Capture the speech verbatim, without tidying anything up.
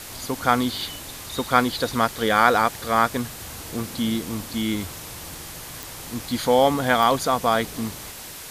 So kann ich, so kann ich das Material abtragen und die, und die, und die Form herausarbeiten,